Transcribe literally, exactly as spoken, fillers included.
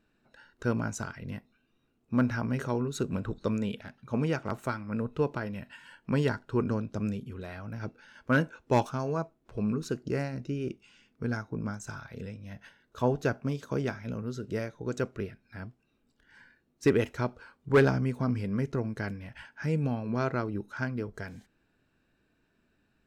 เธอมาสายเนี่ยมันทำให้เขารู้สึกเหมือนถูกตำหนิอ่ะเขาไม่อยากรับฟังมนุษย์ทั่วไปเนี่ยไม่อยากทนโดนตำหนิอยู่แล้วนะครับเพราะฉะนั้นบอกเขาว่าผมรู้สึกแย่ที่เวลาคุณมาสายอะไรเงี้ยเขาจะไม่ค่อยอยากให้เรารู้สึกแย่เขาก็จะเปลี่ยนนะครับสิบเอ็ดครับเวลามีความเห็นไม่ตรงกันเนี่ยให้มองว่าเราอยู่ข้างเดียวกัน